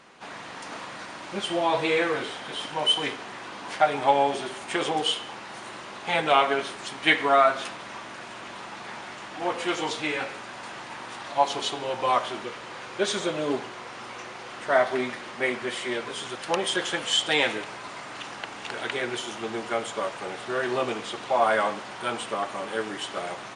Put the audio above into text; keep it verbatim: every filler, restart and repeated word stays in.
This wall here is just mostly cutting holes, it's chisels, hand augers, some jig rods, more chisels here, also some more boxes. But this is a new trap we made this year. This is a twenty-six inch standard. Again, this is the new gun stock thing. It's very limited supply on gun stock on every style.